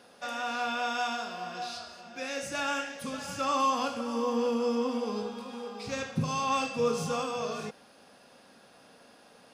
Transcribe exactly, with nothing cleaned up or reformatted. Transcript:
بزن تو زانو که پا گذاری